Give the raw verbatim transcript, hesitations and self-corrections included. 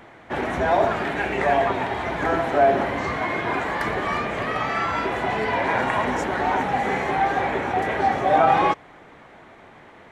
Tell that you're ready.